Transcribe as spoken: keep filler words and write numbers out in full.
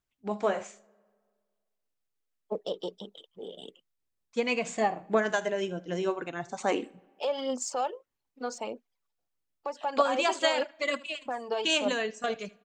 Vos podés. Tiene que ser. Bueno, ta, te lo digo, te lo digo porque no lo estás ahí. El sol, no sé. Pues cuando Podría ser, pero ¿qué, cuando ¿qué es lo del sol? Que